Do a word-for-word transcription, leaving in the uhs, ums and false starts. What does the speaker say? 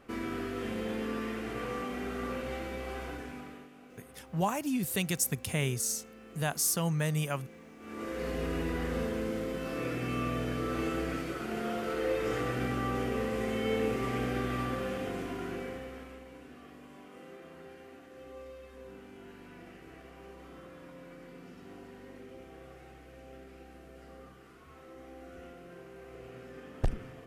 Why do you think it's the case that so many of